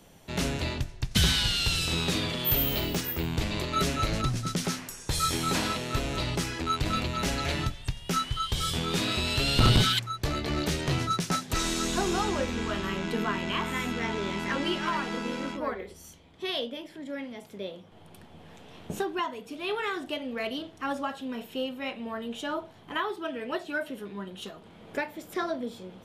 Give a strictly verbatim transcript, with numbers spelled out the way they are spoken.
Hey, thanks for joining us today. So Bradley, today when I was getting ready, I was watching my favorite morning show, and I was wondering, what's your favorite morning show? Breakfast television.